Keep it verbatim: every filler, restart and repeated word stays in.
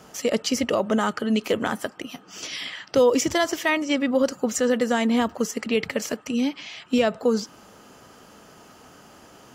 से अच्छी सी टॉप बनाकर निकर बना सकती हैं। तो इसी तरह से फ्रेंड्स ये भी बहुत खूबसूरत सा डिज़ाइन है, आपको उससे क्रिएट कर सकती हैं। ये आपको